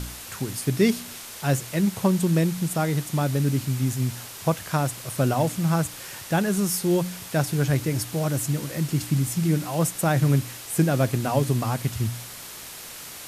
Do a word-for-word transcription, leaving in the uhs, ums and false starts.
Tools. Für dich als Endkonsumenten, sage ich jetzt mal, wenn du dich in diesem Podcast verlaufen hast, dann ist es so, dass du wahrscheinlich denkst, boah, das sind ja unendlich viele Siegel und Auszeichnungen, sind aber genauso Marketing